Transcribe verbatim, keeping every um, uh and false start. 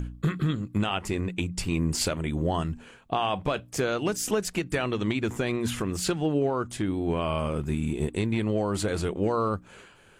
not in eighteen seventy-one. Uh, but uh, let's let's get down to the meat of things, from the Civil War to uh, the Indian Wars, as it were.